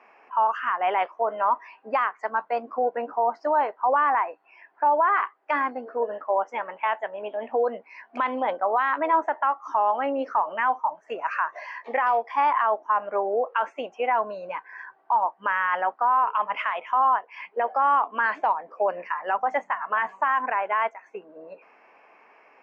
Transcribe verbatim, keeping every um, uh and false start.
พอค่ะหลายๆคนเนาะอยากจะมาเป็นครูเป็นโค้ชด้วยเพราะว่าอะไรเพราะว่าการเป็นครูเป็นโค้ชเนี่ยมันแทบจะไม่มีต้นทุนมันเหมือนกับว่าไม่ต้องสต็อกของไม่มีของเน่าของเสียค่ะเราแค่เอาความรู้เอาสิ่งที่เรามีเนี่ยออกมาแล้วก็เอามาถ่ายทอดแล้วก็มาสอนคนค่ะเราก็จะสามารถสร้างรายได้จากสิ่งนี้